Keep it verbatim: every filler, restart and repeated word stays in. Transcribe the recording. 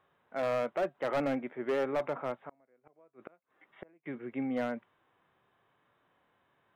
다 자가난기 페베 랍다카 상마레 하바도다 셀큐 브기미야